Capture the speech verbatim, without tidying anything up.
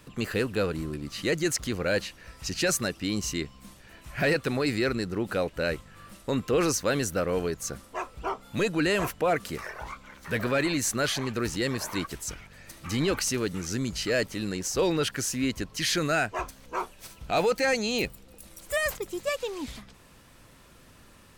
Михаил Гаврилович, я детский врач, сейчас на пенсии. А это мой верный друг Алтай. Он тоже с вами здоровается. Мы гуляем в парке. Договорились с нашими друзьями встретиться. Денек сегодня замечательный, солнышко светит, тишина. А вот и они. Здравствуйте, дядя Миша.